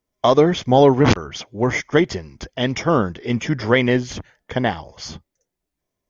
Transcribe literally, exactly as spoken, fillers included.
Other smaller rivers were straightened and turned into drainage canals.